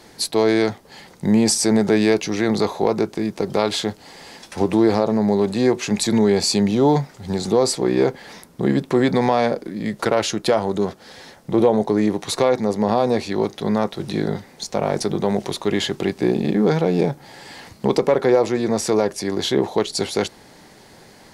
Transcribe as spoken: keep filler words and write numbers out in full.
Стоїть місце, не дає чужим заходити і так далі. Годує гарно молоді, в общем, цінує сім'ю, гніздо своє. Ну і відповідно має і кращу тягу до, додому, коли її випускають на змаганнях. І от вона тоді старається додому поскоріше прийти і виграє. Ну тепер я вже її на селекції лишив, хочеться все ж